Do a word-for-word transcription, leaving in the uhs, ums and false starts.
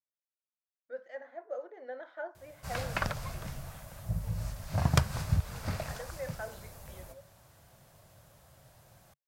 بُص، أنا أحب أقول إن أنا حظي حلو كتير، يعني حالفني الحظ كتير.